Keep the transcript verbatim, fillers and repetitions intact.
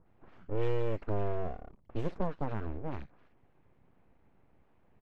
이, 그, 이집트학자라는 게,